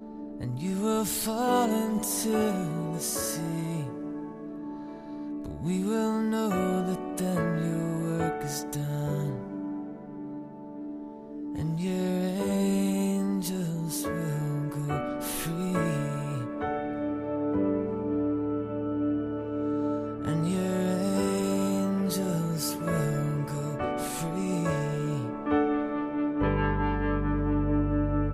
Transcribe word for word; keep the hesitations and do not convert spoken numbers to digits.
and you will fall into the sea. But we will know that then your work is done, and your angels will go free, and your angels will go free.